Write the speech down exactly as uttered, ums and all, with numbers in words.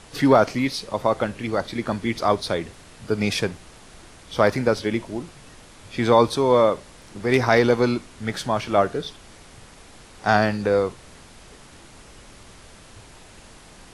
few athletes of our country who actually competes outside the nation. So I think that's really cool. She's also a very high level mixed martial artist, and uh,